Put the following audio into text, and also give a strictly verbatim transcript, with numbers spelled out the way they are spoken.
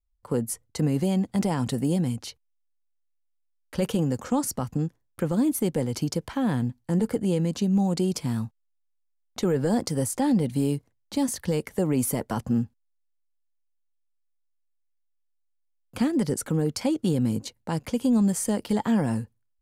backwards to move in and out of the image. Clicking the cross button provides the ability to pan and look at the image in more detail. To revert to the standard view, just click the Reset button. Candidates can rotate the image by clicking on the circular arrow